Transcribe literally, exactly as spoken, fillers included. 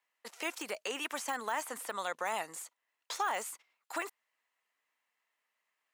fifty to eighty percent less than similar brands. Plus, Quince